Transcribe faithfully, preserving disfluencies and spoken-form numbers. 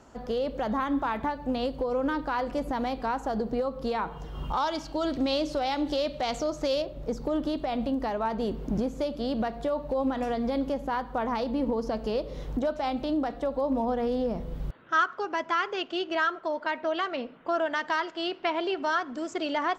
के प्रधान पाठक ने कोरोना काल के समय का सदुपयोग किया और स्कूल में स्वयं के पैसों से स्कूल की पेंटिंग करवा दी, जिससे कि बच्चों को मनोरंजन के साथ पढ़ाई भी हो सके, जो पेंटिंग बच्चों को मोह रही है। आपको बता दें कि ग्राम कोका टोला में कोरोना काल की पहली व दूसरी लहर